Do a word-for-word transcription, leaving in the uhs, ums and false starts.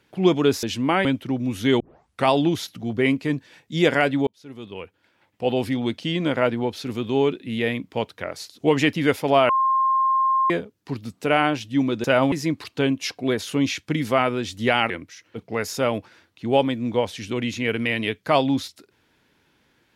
colaborações mais entre o Museu Calouste Gulbenkian e a Rádio Observador. Pode ouvi-lo aqui na Rádio Observador e em podcast. O objetivo é falar por detrás de uma das mais importantes coleções privadas de arte. A coleção que o homem de negócios de origem arménia Calouste